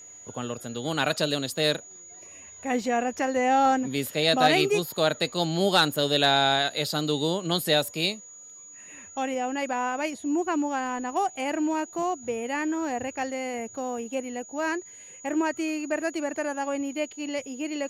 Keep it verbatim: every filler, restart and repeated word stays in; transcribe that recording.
Urkoan lortzen dugun, arratsaldeon Ester. Kaixo, arratsaldeon. Bizkaia eta Gipuzko arteko mugan zaudela esan dugu, non zehazki? Hori da, unai, ba, bai, muga-muga nago, Ermuako Berano errekaldeko igerilekuan. Ermuatik bertatik bertara dagoen igerilekuan